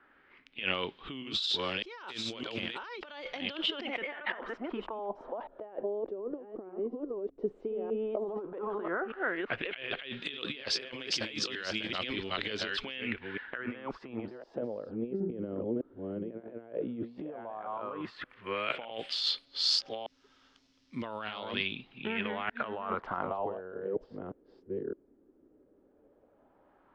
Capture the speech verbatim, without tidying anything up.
you know, who's running yeah. in what campaign. But I, and don't you think that that helps people that don't know to see a little bit clearer? I think, I, I, it'll, yes, it'll make it easier, I think, people, because it's when everything seems similar. You know, and I, you see a lot of false sloth morality. You mm-hmm. lack a lot of times where it's not there.